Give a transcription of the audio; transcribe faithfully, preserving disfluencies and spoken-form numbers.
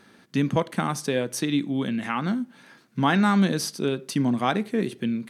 dem Podcast der C D U in Herne. Mein Name ist äh, Timon Radeke, ich bin